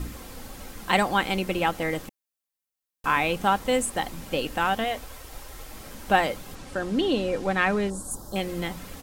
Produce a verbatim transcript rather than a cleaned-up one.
I don't want anybody out there to think I thought this, that they thought it. But for me, when I was in